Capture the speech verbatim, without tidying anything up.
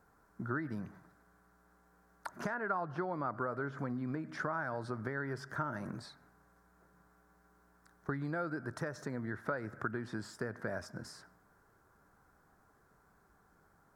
Greeting. Count it all joy, my brothers, when you meet trials of various kinds. For you know that the testing of your faith produces steadfastness.